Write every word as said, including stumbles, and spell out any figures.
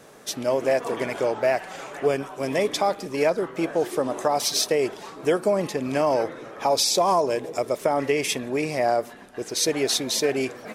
Know that they're going to go back. When when they talk to the other people from across the state, they're going to know how solid of a foundation we have with the city of Sioux City